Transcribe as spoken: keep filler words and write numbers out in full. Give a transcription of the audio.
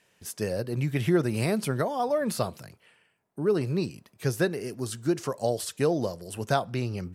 instead, and you could hear the answer and go, oh, I learned something. Really neat, because then it was good for all skill levels without being